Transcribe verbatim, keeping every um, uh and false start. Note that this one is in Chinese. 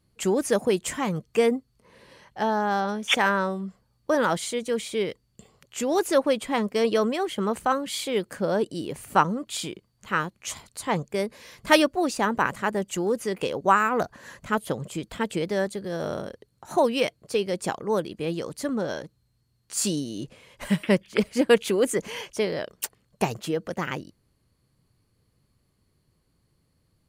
竹子会串根。呃，想问老师，就是竹子会串根，有没有什么方式可以防止它串串根？他又不想把他的竹子给挖了，他总觉他觉得这个后院这个角落里边有这么几这个竹子，这个感觉不大一